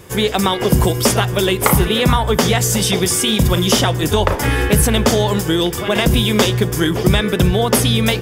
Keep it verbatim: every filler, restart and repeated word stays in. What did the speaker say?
The amount of cups that relates to the amount of yeses you received when you shouted up. It's an important rule, whenever you make a brew, remember the more tea you make